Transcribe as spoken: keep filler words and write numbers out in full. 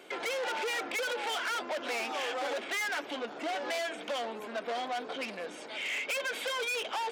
Things appear beautiful outwardly, but within are full of dead men's bones and of all uncleanness. Even so ye also